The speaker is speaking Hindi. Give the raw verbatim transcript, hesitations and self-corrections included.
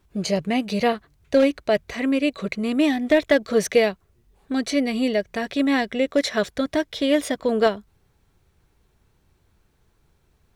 जब मैं गिरा तो एक पत्थर मेरे घुटने में अंदर तक घुस गया। मुझे नहीं लगता कि मैं अगले कुछ हफ्तों तक खेल सकूंगा।